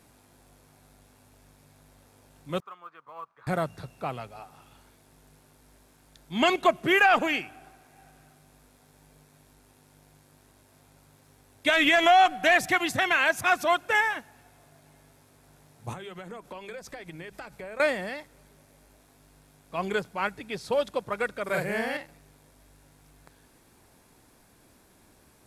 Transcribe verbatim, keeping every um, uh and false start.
मित्र, मुझे बहुत गहरा धक्का लगा, मन को पीड़ा हुई। क्या ये लोग देश के विषय में ऐसा सोचते हैं? भाइयों बहनों, कांग्रेस का एक नेता कह रहे हैं, कांग्रेस पार्टी की सोच को प्रकट कर रहे हैं